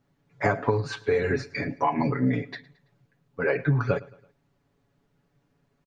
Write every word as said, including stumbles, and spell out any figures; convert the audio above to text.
apples, pears, and pomegranate, but I do like